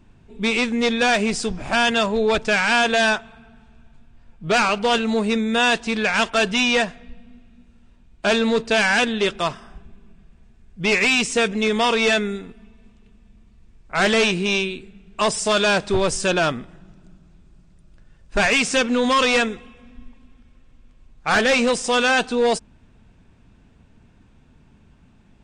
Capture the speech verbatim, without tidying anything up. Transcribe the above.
بإذن الله سبحانه وتعالى بعض المهمات العقدية المتعلقة بعيسى ابن مريم عليه الصلاة والسلام. فعيسى ابن مريم عليه الصلاة والسلام